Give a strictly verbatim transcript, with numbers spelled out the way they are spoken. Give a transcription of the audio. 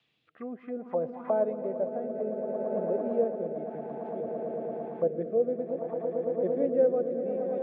crucial for aspiring data scientists in the year twenty twenty-three. But before we begin, if you enjoy watching these